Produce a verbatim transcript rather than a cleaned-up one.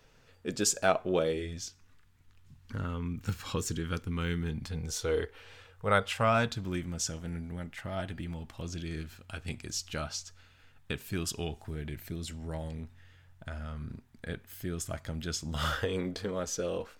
it just outweighs um, the positive at the moment. And so when I try to believe myself and when I try to be more positive, I think it's just, it feels awkward. It feels wrong. Um, it feels like I'm just lying to myself.